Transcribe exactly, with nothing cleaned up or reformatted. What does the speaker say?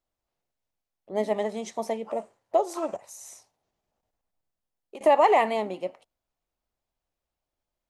Planejamento a gente consegue ir pra todos os lugares. E trabalhar, né, amiga?